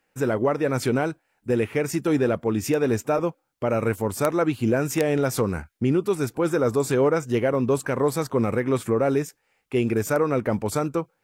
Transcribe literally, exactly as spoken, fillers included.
de la Guardia Nacional, del Ejército y de la Policía del Estado para reforzar la vigilancia en la zona. Minutos después de las doce horas llegaron dos carrozas con arreglos florales que ingresaron al camposanto